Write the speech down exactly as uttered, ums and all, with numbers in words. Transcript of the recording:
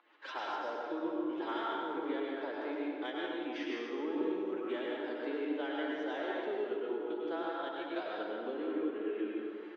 खासा करून ल्हान भुरग्यां खातीर आनी किशोरवयीन भुरग्यां खातीर ताणें जायत्यो लघुकथा आनी कादंबऱ्यो बरयल्यो.